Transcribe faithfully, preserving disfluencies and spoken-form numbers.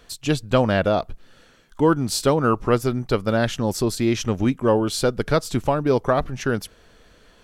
just don't add up. Gordon Stoner, president of the National Association of Wheat Growers, said the cuts to Farm Bill crop insurance